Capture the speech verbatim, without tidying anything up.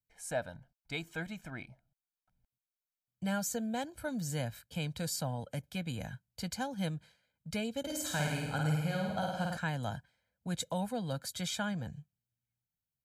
seven. Day thirty-three. Now some men from Ziph came to Saul at Gibeah to tell him, David is hiding on the hill of Hachilah, which overlooks Jeshimon.